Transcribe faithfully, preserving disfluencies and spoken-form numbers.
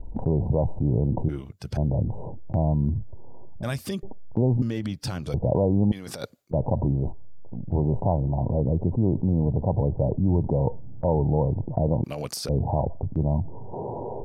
to his rescue into dependence. Um, and I think maybe times like that, right? You mean with that, that couple you were just talking about, right? Like if you're meeting with a couple like that, you would go, "Oh Lord, I don't know what to say. Help," you know.